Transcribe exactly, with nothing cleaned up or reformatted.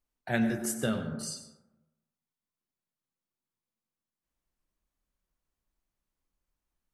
And its stones.